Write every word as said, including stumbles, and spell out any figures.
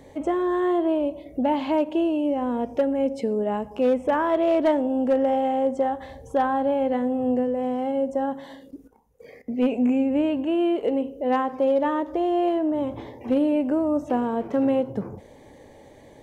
जा रे बहकी रात में चुरा के सारे रंग ले जा, सारे रंग ले जा। भीगी भीगी राते राते मैं भीगू साथ में तू।